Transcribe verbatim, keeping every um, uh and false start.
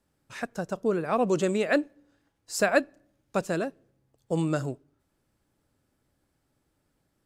حتى تقول العرب جميعا سعد قتل أمه.